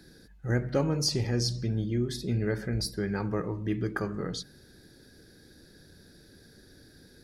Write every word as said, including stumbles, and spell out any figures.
Rhabdomancy has been used in reference to a number of biblical verses.